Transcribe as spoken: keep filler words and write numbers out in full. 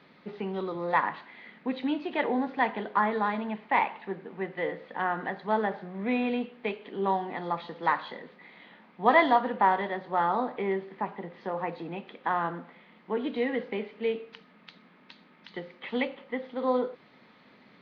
a single little lash, which means you get almost like an eye-lining effect with, with this, um, as well as really thick, long, and luscious lashes. What I love it about it as well is the fact that it's so hygienic. Um, what you do is basically just click this little